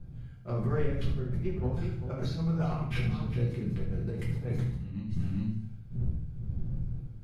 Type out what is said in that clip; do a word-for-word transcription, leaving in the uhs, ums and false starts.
uh, very expert people, uh, some of the options that they can, they can take.